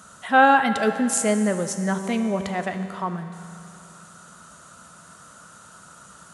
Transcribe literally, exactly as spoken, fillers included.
Her and open sin there was nothing whatever in common.